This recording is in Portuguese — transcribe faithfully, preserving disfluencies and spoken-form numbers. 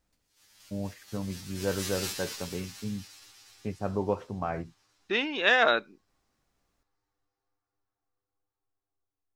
com os filmes de zero zero sete também. Quem, quem sabe eu gosto mais. Sim, é.